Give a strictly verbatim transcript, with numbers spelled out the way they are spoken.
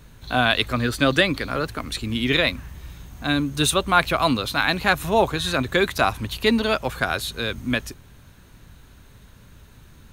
Uh, ik kan heel snel denken. Nou, dat kan misschien niet iedereen. Uh, dus wat maakt jou anders? Nou, en ga vervolgens eens aan de keukentafel met je kinderen of ga eens uh, met